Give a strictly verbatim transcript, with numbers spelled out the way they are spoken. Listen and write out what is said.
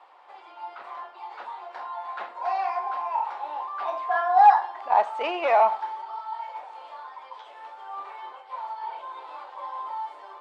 I see you.